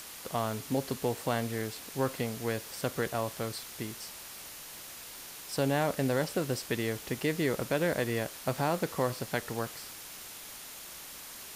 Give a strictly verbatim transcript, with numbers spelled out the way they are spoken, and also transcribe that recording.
on multiple flangers working with separate L F O speeds. So now in the rest of this video to give you a better idea of how the chorus effect works.